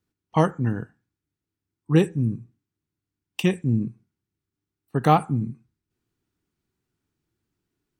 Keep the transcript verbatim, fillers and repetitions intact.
partner, written, kitten, forgotten.